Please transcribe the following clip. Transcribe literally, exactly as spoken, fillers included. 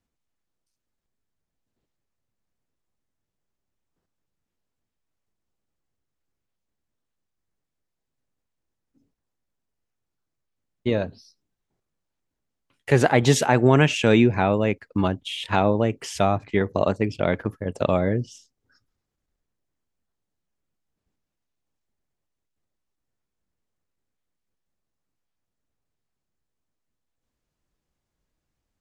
Yes. Because I just I want to show you how like much how like soft your politics are compared to ours.